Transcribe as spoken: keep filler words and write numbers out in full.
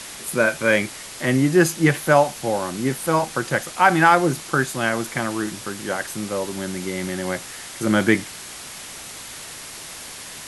It's that thing. And you just, you felt for them. You felt for Texas. I mean, I was, personally, I was kind of rooting for Jacksonville to win the game anyway. Because I'm a big